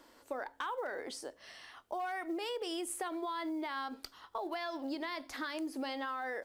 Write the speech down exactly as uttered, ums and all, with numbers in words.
for hours. Or maybe someone, uh, oh well, you know, at times when our